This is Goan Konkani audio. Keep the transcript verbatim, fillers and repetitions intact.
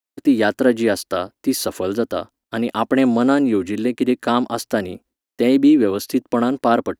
ती यात्रा जी आसता, ती सफल जाता आनी आपणें मनांत येवजिल्लें कितें काम आसता न्ही, तेंयबी वेवस्थीतपणान पार पडटा.